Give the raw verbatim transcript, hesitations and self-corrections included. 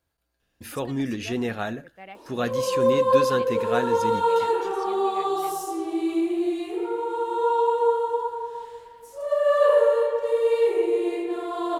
Une formule générale pour additionner deux intégrales elliptiques.